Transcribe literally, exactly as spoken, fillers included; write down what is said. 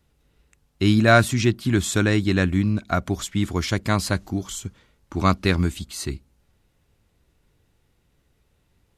Et il a assujetti le soleil et la lune à poursuivre chacun sa course pour un terme fixé.